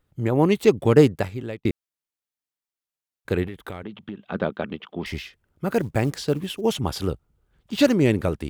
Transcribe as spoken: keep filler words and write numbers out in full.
مےٚ ووٚنُے ژےٚ گۄڑے دہہِ لٹہِ کریڈٹ کارڈٕچ بل ادا کرنٕچ کوٗشش، مگر بینک سروسہِ اوس مسلہٕ۔ یہ چھنہٕ میٲنۍ غلطی!